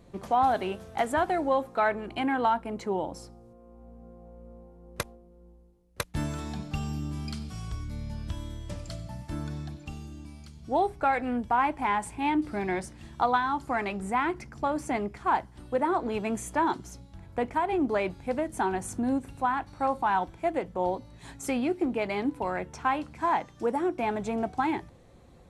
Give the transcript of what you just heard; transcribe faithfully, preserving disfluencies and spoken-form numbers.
quality as other Wolfgarten interlocking tools. Wolfgarten bypass hand pruners allow for an exact close-in cut without leaving stumps. The cutting blade pivots on a smooth, flat profile pivot bolt, so you can get in for a tight cut without damaging the plant.